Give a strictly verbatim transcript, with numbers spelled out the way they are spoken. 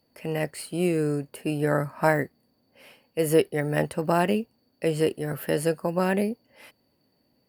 connects you to your heart? Is it your mental body? Is it your physical body?